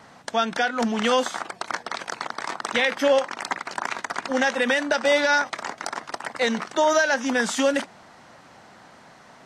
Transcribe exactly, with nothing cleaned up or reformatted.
Juan Carlos Muñoz, que ha hecho una tremenda pega en todas las dimensiones